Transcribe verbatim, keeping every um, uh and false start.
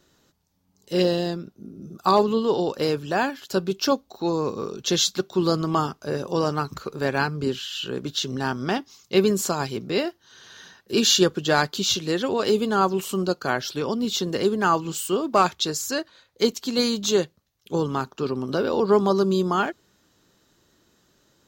E, avlulu o evler tabii çok e, çeşitli kullanıma e, olanak veren bir e, biçimlenme. Evin sahibi iş yapacağı kişileri o evin avlusunda karşılıyor. Onun için de evin avlusu, bahçesi etkileyici olmak durumunda ve o Romalı mimar